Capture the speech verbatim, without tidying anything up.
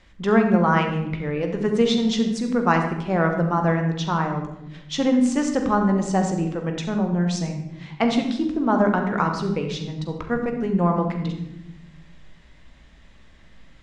During the lying-in period, the physician should supervise the care of the mother and the child, should insist upon the necessity for maternal nursing, and should keep the mother under observation until perfectly normal conditions.